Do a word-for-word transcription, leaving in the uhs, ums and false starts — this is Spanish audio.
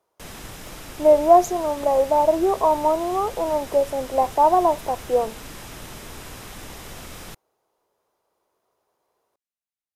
Debía su nombre al barrio homónimo en el que se emplazaba la estación.